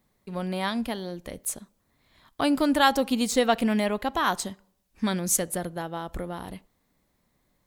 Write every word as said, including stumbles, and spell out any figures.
neanche all'altezza. Ho incontrato chi diceva che non ero capace, ma non si azzardava a provare.